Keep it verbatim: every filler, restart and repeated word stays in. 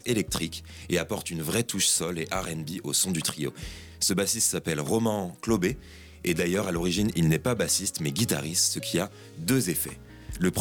électrique et apporte une vraie touche soul et R and B au son du trio. Ce bassiste s'appelle Roman Klobé et d'ailleurs à l'origine il n'est pas bassiste mais guitariste, ce qui a deux effets.